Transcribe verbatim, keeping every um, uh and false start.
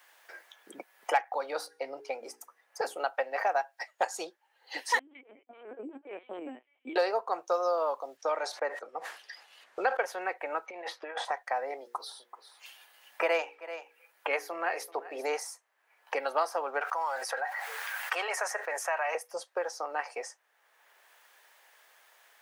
tlacoyos en un tianguis. Eso es una pendejada, así. Y lo digo con todo, con todo respeto, ¿no? Una persona que no tiene estudios académicos cree, cree que es una estupidez, que nos vamos a volver como Venezuela. ¿Qué les hace pensar a estos personajes